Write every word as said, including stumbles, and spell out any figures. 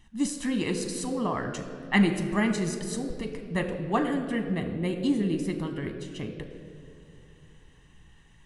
This tree is so large and its branches so thick that one hundred men may easily sit under its shade.